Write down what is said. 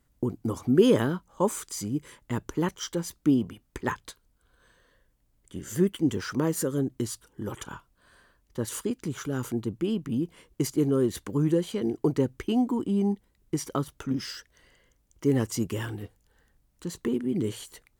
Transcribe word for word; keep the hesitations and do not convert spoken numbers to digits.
Und noch mehr hofft sie, er platscht das Baby platt. Die wütende Schmeißerin ist Lotta. Das friedlich schlafende Baby ist ihr neues Brüderchen und der Pinguin ist aus Plüsch. Den hat sie gerne, das Baby nicht.